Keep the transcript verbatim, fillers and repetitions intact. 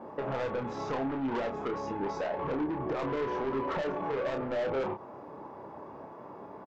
Have I done so many reps for a single set? Let me do dumbbell shoulder press for another